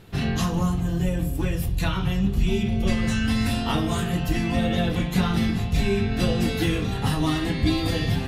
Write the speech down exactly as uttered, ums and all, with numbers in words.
I wanna live with common people. I wanna do whatever common people do. I wanna be with